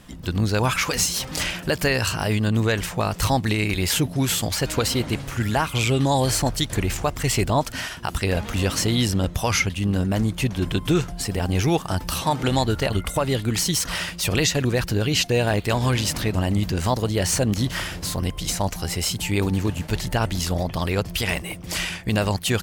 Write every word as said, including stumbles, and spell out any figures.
de nous avoir choisis. La Terre a une nouvelle fois tremblé et les secousses ont cette fois-ci été plus largement ressenties que les fois précédentes. Après plusieurs séismes proches d'une magnitude de deux ces derniers jours, un tremblement de terre de trois virgule six sur l'échelle ouverte de Richter a été enregistré dans la nuit de vendredi à samedi. Son épicentre s'est situé au niveau du Petit Arbizon dans les Hautes-Pyrénées. Une aventure